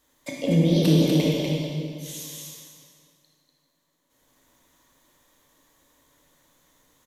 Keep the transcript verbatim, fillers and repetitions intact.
immediately.